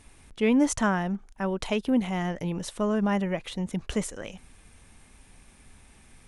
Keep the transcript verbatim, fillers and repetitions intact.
During this time, I will take you in hand and you must follow my directions implicitly.